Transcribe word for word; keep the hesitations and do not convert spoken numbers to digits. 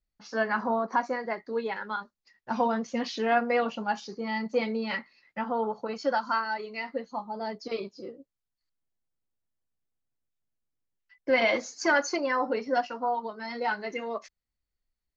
是，然后他现在在读研嘛，然后我们平时没有什么时间见面，然后我回去的话应该会好好的聚一聚。对，像去年我回去的时候，我们两个就